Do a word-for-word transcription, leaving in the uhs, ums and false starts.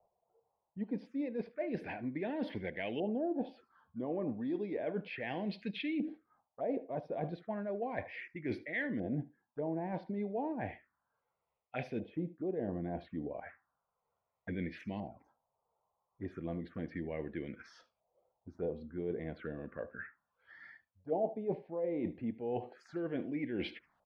You can see it in his face. I'm going to be honest with you. I got a little nervous. No one really ever challenged the chief, right? I said, I just want to know why. He goes, airmen don't ask me why. I said, Chief, good airmen ask you why. And then he smiled. He said, let me explain to you why we're doing this. He said, that was a good answer, Airman Parker. Don't be afraid, people, servant leaders.